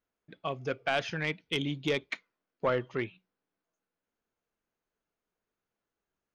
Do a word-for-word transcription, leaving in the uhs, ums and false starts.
of the passionate elegiac poetry.